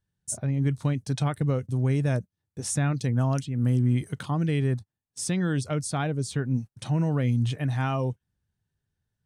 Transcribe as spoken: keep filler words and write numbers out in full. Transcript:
I think a good point to talk about the way that the sound technology maybe accommodated singers outside of a certain tonal range and how